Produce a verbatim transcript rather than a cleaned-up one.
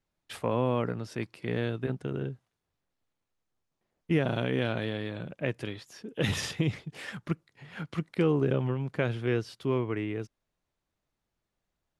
fora, não sei o quê, dentro de. Yeah, yeah, yeah, yeah. É triste. É assim, porque, porque eu lembro-me que às vezes tu abrias.